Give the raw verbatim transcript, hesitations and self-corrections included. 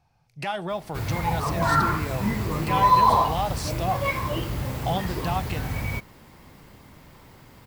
Guy Relford joining us in studio. Guy, there's a lot of stuff on the docket